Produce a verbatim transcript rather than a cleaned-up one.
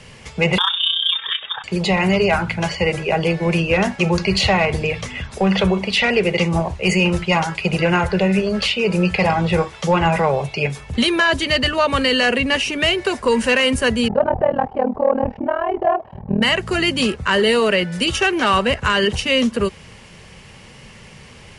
vedremo i generi, anche una serie di allegorie di Botticelli. Oltre a Botticelli vedremo esempi anche di Leonardo da Vinci e di Michelangelo Buonarroti. L'immagine dell'uomo nel Rinascimento, conferenza di Donatella Chiancone Schneider, mercoledì alle ore diciannove al centro